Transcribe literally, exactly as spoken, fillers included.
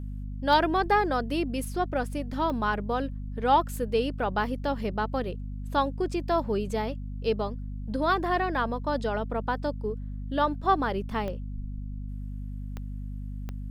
ନର୍ମଦା ନଦୀ ବିଶ୍ୱପ୍ରସିଦ୍ଧ marble rocks ଦେଇ ପ୍ରବାହିତ ହେବା ପରେ ସଙ୍କୁଚିତ ହୋଇଯାଏ ଏବଂ ଧୂଆଁଧାର ନାମକ ଜଳପ୍ରପାତକୁ ଲମ୍ଫ ମାରିଥାଏ ।